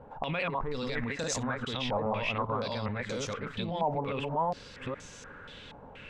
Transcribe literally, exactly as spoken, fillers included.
I'll make them appeal again. We said it on Microsoft Show, and I'll do it again on Microsoft Show. If you want one of those walls,